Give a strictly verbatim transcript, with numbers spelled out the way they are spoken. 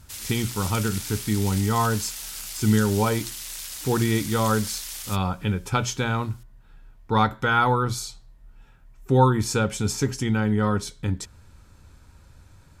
came for one hundred fifty-one yards. Zamir White, forty-eight yards uh, and a touchdown. Brock Bowers, four receptions, sixty-nine yards, and